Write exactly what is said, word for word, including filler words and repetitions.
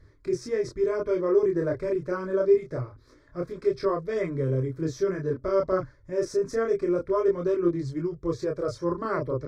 che sia ispirato ai valori della carità nella verità. Affinché ciò avvenga, la riflessione del Papa, è essenziale che l'attuale modello di sviluppo sia trasformato